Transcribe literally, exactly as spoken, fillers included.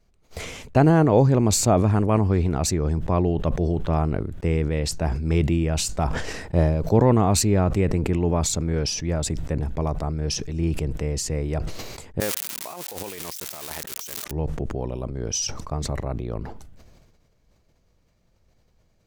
Tänään ohjelmassa vähän vanhoihin asioihin paluuta. Puhutaan T V:stä, mediasta, korona-asiaa tietenkin luvassa myös ja sitten palataan myös liikenteeseen ja alkoholi nostetaan lähetyksen loppupuolella myös Kansanradion